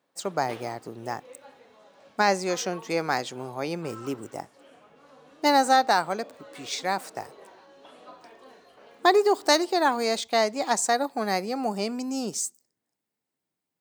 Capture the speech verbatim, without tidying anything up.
رو برگردوندن. بعضیاشون توی مجموعه‌های ملی بودن. به نظر در حال پیشرفتن. ولی دختری که رهایش کردی اثر هنری مهمی نیست.